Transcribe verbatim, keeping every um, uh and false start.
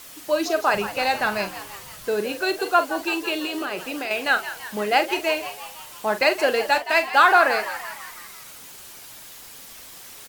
पयशे फारीक केल्यात हांवें, तरीकय तुका बुकींग केल्ली म्हायती मेळना म्हळ्यार कितें? हॉटेल चलयतात काय गाडो रे?